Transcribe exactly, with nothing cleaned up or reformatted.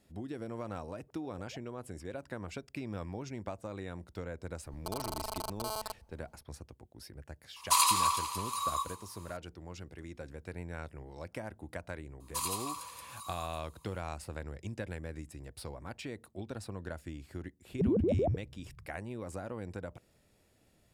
bude venovaná letu a našim domácim zvieratkám a všetkým možným patáliám, ktoré teda sa môžu vyskytnúť. Teda aspoň sa to pokúsime tak šťastí načrtnúť. A preto som rád, že tu môžem privítať veterinárnu lekárku Katarínu Gedlovú, a, ktorá sa venuje internej medicíne psov a mačiek, ultrasonografii, chirurgii mäkkých tkaní a zároveň teda